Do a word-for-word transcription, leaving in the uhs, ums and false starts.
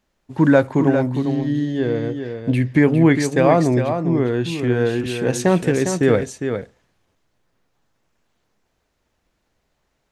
beaucoup de la Colombie, euh, du Pérou, et cetera. Donc du coup, euh, je suis, euh, je suis assez intéressé, ouais.